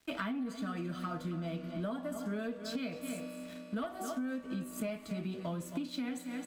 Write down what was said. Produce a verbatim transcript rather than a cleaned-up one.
I'm going to show you how to make lotus root chips. Lotus root is said to be auspicious